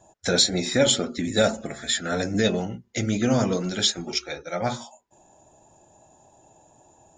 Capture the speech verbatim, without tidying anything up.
Tras iniciar su actividad profesional en Devon, emigró a Londres en busca de trabajo.